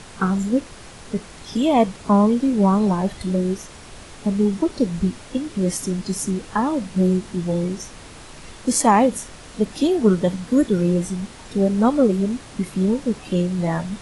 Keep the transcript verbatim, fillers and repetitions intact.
as if he had only one life to lose, and it would be interesting to see how brave he was. Besides, the king would have good reason to anomaly him if he overcame them.